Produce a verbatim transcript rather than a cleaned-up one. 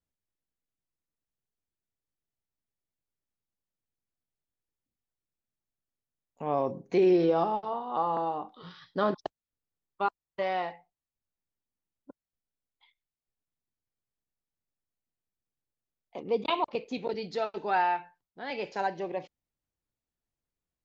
Oddio, non ce la fate. Eh, Vediamo che tipo di gioco è. Non è che c'ha la geografia.